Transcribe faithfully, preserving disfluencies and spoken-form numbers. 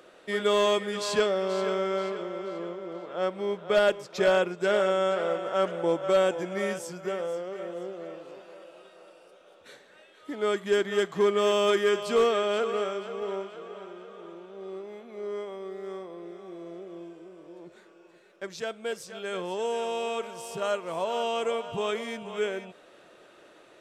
اینا میشم امو بد کردم اما بد نیستم. اینا گریه کنای تو امشب مثل هور سرها رو پایین بند.